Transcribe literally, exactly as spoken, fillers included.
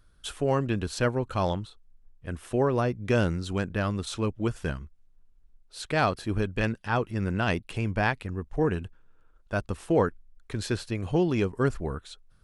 formed into several columns, and four light guns went down the slope with them. Scouts who had been out in the night came back and reported that the fort, consisting wholly of earthworks,